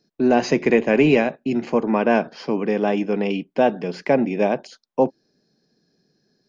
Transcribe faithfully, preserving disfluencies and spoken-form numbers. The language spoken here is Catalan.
La secretaria informarà sobre la idoneïtat dels candidats o